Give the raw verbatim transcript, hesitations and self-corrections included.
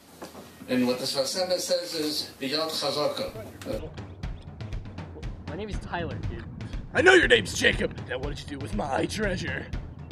And what the Sfas Emes says is Biyad Chazaka. My name is Tyler, dude. I know your name's Jacob. Now what did you do with my treasure?